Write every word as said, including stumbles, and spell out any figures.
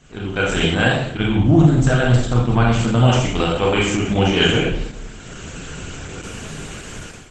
edukacyjne, którego głównym celem jest kształtowanie świadomości podatkowej wśród młodzieży